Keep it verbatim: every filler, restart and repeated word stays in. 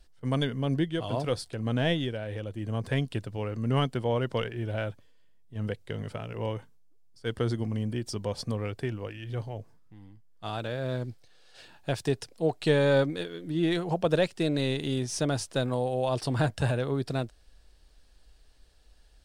För man, man bygger upp ja. en tröskel. Man är i det här hela tiden. Man tänker inte på det. Men nu har jag inte varit på, i det här i en vecka ungefär. Och så plötsligt går man in dit så bara snurrar det till. Och, jaha. Mm. Ja, det är häftigt. Och eh, vi hoppar direkt in i, i semestern och, och allt som hänt här. Och utan att